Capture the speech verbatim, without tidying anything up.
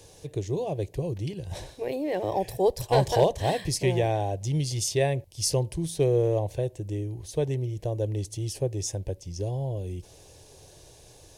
quelques jours avec toi, Odile. Oui, euh, entre autres. Entre autres, hein, puisqu'il y a dix musiciens qui sont tous, euh, en fait, des, soit des militants d'Amnesty, soit des sympathisants. Et